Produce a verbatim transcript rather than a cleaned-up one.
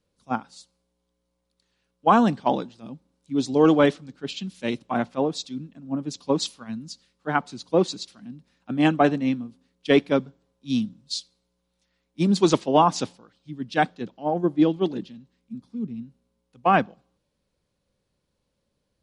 class. While in college, though, he was lured away from the Christian faith by a fellow student and one of his close friends, perhaps his closest friend, a man by the name of Jacob Eames. Eames was a philosopher. He rejected all revealed religion, including the Bible.